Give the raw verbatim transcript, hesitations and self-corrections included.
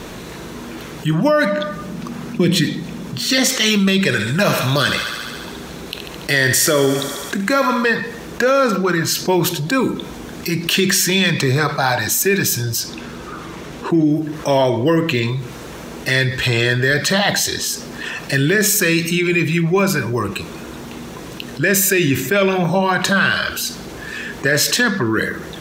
You work, but you just ain't making enough money. And so the government does what it's supposed to do. It kicks in to help out its citizens who are working and paying their taxes. And let's say even if you wasn't working, let's say you fell on hard times, that's temporary.